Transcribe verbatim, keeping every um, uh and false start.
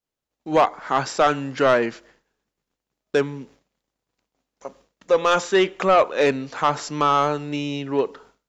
Wak Hassan Drive, Tem- Temasek Club and Tasmania Road.